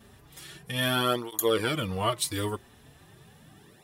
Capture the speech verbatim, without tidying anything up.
And we'll go ahead and watch the over